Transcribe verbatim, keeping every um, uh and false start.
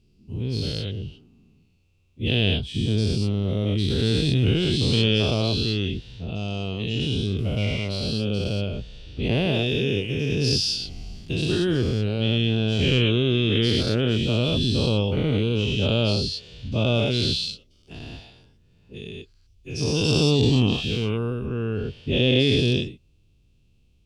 Yeah. But